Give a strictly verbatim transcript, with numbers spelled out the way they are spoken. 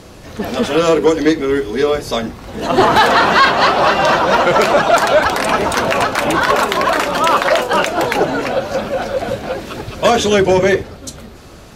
And there's another going to make me look really son. Actually, Bobby,